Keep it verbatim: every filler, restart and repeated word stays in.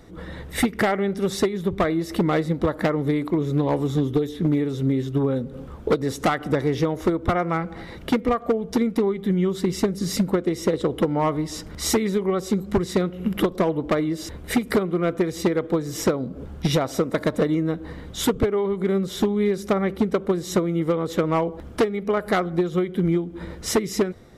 ficaram entre os seis do país que mais emplacaram veículos novos nos dois primeiros meses do ano. O destaque da região foi o Paraná, que emplacou trinta e oito mil seiscentos e cinquenta e sete automóveis, seis vírgula cinco por cento do total do país, ficando na terceira posição. Já Santa Catarina superou o Rio Grande do Sul e está na quinta posição em nível nacional, tendo emplacado dezoito mil seiscentos